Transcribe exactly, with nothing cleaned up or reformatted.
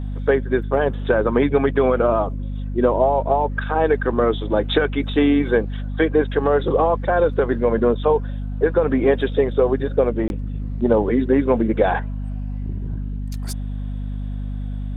the face of this franchise. I mean, he's going to be doing, uh, you know, all all kind of commercials like Chuck E. Cheese and fitness commercials, all kind of stuff he's going to be doing. So it's going to be interesting. So we're just going to be, you know, he's, he's going to be the guy.